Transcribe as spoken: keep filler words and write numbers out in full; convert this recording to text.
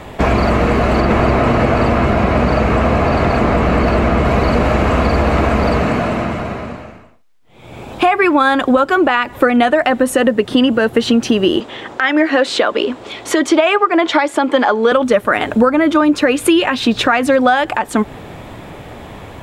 Everyone, welcome back for another episode of Bikini Bow Fishing T V. I'm your host Shelby. So today we're gonna try something a little different. We're gonna join Tracy as she tries her luck at some